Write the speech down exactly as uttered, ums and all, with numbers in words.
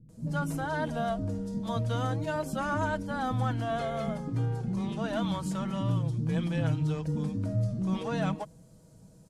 Tosala motonyo sata mwana Kumbo ya mosolo pembe anzoku Kumbo ya